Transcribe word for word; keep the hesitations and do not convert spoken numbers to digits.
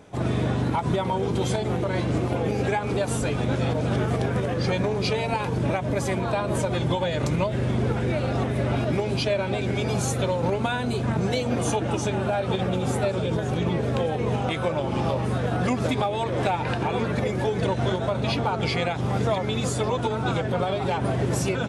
Abbiamo avuto sempre un grande assente, cioè non c'era rappresentanza del governo, non c'era né il ministro Romani né un sottosegretario del Ministero dello Sviluppo Economico. L'ultima volta, all'ultimo incontro a cui ho partecipato, c'era il ministro Rotondi che per la verità si è